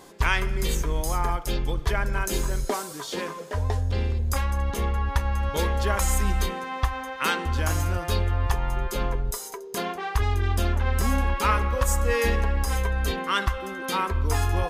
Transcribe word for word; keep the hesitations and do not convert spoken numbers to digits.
Time is so hard, but journalism on the shelf. But just see and just know who I go stay and who I go go.